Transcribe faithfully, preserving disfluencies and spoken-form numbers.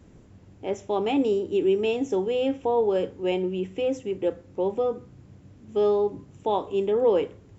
as for many it remains a way forward when we face with the proverbial fork in the road